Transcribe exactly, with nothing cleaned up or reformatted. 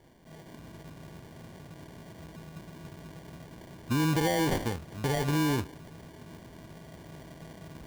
Не нравится, драгни.